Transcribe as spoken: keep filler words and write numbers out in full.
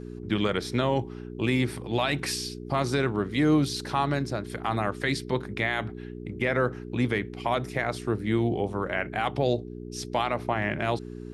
do let us know. Leave likes, positive reviews, comments on, on our Facebook, Gab, Getter. Leave a podcast review over at Apple, Spotify, and else.